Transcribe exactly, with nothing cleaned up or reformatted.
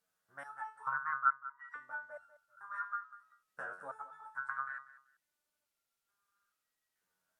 แมวแบบตัวน่ารักเป็นบางแบบแมวแต่ละตัวทำให้เหมือนกัน